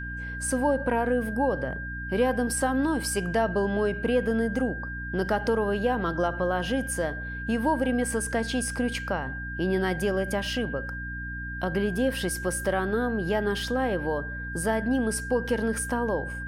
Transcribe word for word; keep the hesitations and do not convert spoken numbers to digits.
Свой прорыв года. Рядом со мной всегда был мой преданный друг, на которого я могла положиться и вовремя соскочить с крючка и не наделать ошибок. Оглядевшись по сторонам, я нашла его за одним из покерных столов.